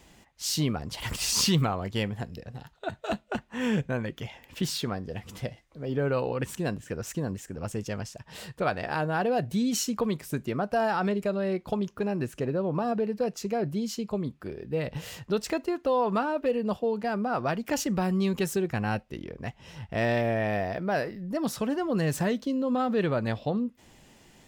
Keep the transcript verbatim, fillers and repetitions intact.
シーマンじゃなくて、シーマンはゲームなんだよな。なんだっけ、フィッシュマンじゃなくて、いろいろ俺好きなんですけど、好きなんですけど忘れちゃいました。とかね、あの、あれは ディーシー コミックスっていう、またアメリカのコミックなんですけれども、マーベルとは違う ディーシー コミックで、どっちかっていうと、マーベルの方が、まあ、割かし万人受けするかなっていうね。えー、まあ、でもそれでもね、最近のマーベルはね、ほん